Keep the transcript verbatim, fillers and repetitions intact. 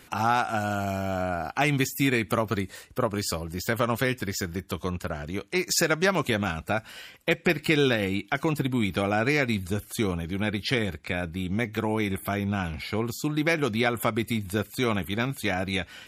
a, uh, a investire i propri, i propri soldi. Stefano Feltri si è detto contrario, e se l'abbiamo chiamata è perché lei ha contribuito alla realizzazione di una ricerca di McGraw-Hill Financial sul livello di alfabetizzazione finanziaria